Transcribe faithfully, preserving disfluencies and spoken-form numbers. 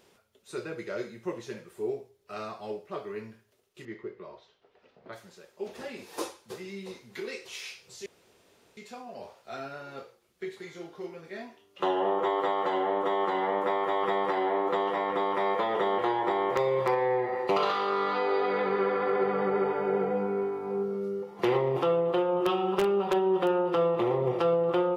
So there we go, you've probably seen it before. Uh, I'll plug her in, give you a quick blast. Back in a sec. Okay, the Glitch guitar. Uh, Bigsby's all cool in the gang.